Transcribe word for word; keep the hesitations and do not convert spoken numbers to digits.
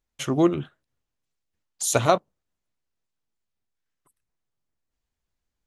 رجول. السحاب.